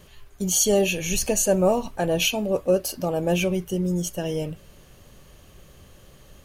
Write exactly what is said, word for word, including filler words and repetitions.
Il siège jusqu'à sa mort à la Chambre haute dans la majorité ministérielle.